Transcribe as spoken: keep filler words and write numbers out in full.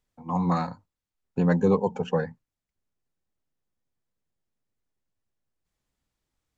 ان هم بيمجدوا القطه شويه.